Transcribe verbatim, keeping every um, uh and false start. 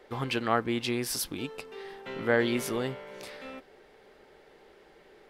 two hundred R B Gs this week very easily.